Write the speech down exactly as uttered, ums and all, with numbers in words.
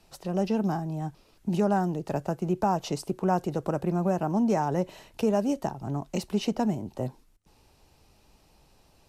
La Germania, violando i trattati di pace stipulati dopo la Prima Guerra Mondiale che la vietavano esplicitamente.